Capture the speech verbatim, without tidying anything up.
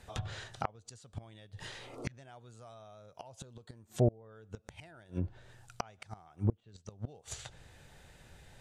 I was disappointed. And then I was uh, also looking for the Perrin icon, which is the wolf.